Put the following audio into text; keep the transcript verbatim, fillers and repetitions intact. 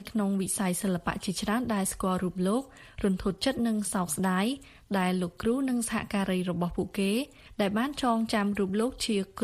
ក្នុងវិស័យសិល្បៈជាច្រើនដែលស្គាល់រូបលោករន្ធត់ចិត្តនិងសោកស្ដាយដែលលោកគ្រូនិងសហការីរបស់ពួកគេដែលបានចងចាំរូបលោកជា